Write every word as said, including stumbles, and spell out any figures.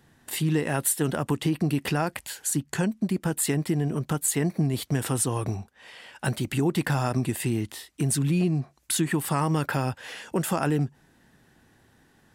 Viele Ärzte und Apotheken geklagt, sie könnten die Patientinnen und Patienten nicht mehr versorgen. Antibiotika haben gefehlt, Insulin, Psychopharmaka und vor allem